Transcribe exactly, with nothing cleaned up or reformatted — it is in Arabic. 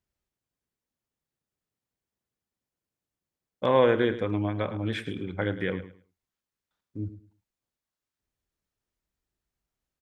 اه يا ريت، انا ما- لا ماليش في الحاجات دي قوي.